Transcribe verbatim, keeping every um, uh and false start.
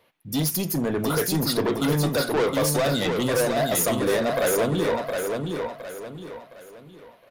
Действительно ли мы Действительно хотим, чтобы мы именно такое послание Генеральная Ассамблея направила миру?